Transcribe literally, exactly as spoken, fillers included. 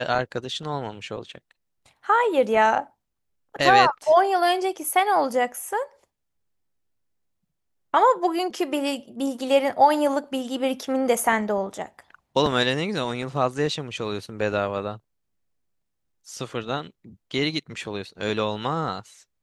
arkadaşın olmamış olacak. Hayır ya. Tamam, Evet. on yıl önceki sen olacaksın. Ama bugünkü bil- bilgilerin on yıllık bilgi birikimin de sende olacak. Oğlum öyle ne güzel on yıl fazla yaşamış oluyorsun bedavadan. Sıfırdan geri gitmiş oluyorsun. Öyle olmaz.